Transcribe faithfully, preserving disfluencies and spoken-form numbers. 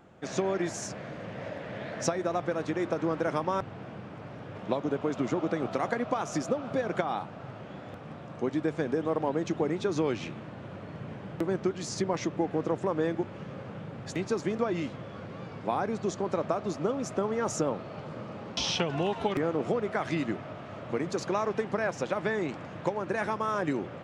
Defensores. Saída lá pela direita do André Ramalho. Logo depois do jogo tem o troca de passes. Não perca. Pôde defender normalmente o Corinthians hoje. O Juventude se machucou contra o Flamengo. Corinthians vindo aí. Vários dos contratados não estão em ação. Chamou o Corinthians. Rony Carrilho. Corinthians, claro, tem pressa. Já vem com André Ramalho.